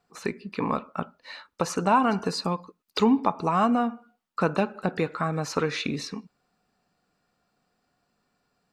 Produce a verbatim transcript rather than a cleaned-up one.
sakykime, pasidarant tiesiog trumpą planą, kada apie ką mes rašysim.